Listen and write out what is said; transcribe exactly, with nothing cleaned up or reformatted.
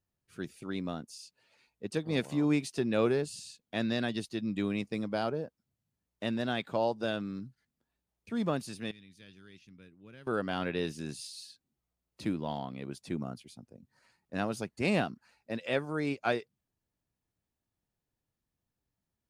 for three months. It took me oh, a few wow. weeks to notice, and then I just didn't do anything about it. And then I called them. Three months is maybe an exaggeration, but whatever amount it is is too long. It was two months or something. And I was like, damn. And every I